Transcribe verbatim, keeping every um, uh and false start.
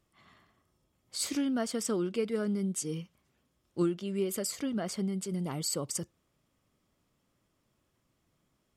술을 마셔서 울게 되었는지 울기 위해서 술을 마셨는지는 알 수 없었다.